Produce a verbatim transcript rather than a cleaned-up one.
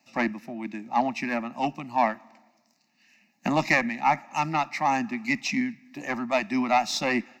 pray before we do. I want you to have an open heart. And look at me. I, I'm not trying to get you to everybody do what I say.